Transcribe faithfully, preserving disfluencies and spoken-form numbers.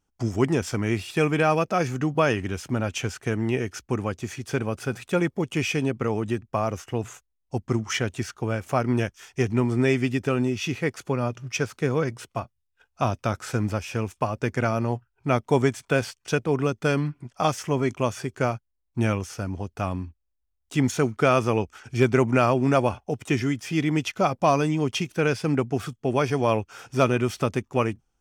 Původně jsem jej chtěl vydávat až v Dubaji, kde jsme na Českém dni Expo dva tisíce dvacet chtěli potěšeně prohodit pár slov o Průša tiskové farmě, jednom z nejviditelnějších exponátů českého expa. A tak jsem zašel v pátek ráno na covid test před odletem a slovy klasika měl jsem ho tam. Tím se ukázalo, že drobná únava, obtěžující rymička a pálení očí, které jsem doposud považoval za nedostatek kvality